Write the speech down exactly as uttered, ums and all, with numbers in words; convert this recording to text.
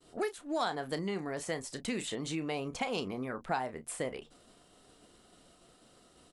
Which one of the numerous institutions you maintain in your private city?